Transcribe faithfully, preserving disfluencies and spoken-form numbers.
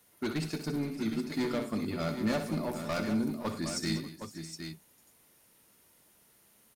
berichteten die Rückkehrer von ihrer nervenaufreibenden Odyssee.